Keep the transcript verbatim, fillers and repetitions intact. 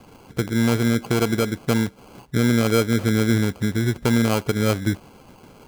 tak môžem niečo urobiť, aby som nemenil viac než je nevyhnutný. Ty si spomínal trinásť